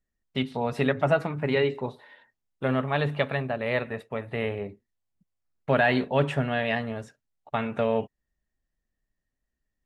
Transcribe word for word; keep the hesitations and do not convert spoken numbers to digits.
Tipo, si le pasas un periódico, lo normal es que aprenda a leer después de por ahí ocho o nueve años, cuando